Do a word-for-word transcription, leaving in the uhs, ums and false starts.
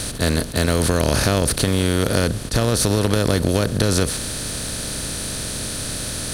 and, and overall health. Can you uh, tell us a little bit, like, what does a